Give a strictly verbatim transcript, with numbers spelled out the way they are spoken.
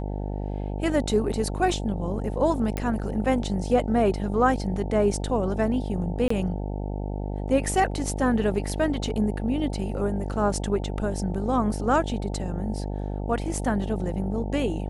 Hitherto it is questionable if all the mechanical inventions yet made have lightened the day's toil of any human being. The accepted standard of expenditure in the community or in the class to which a person belongs largely determines what his standard of living will be.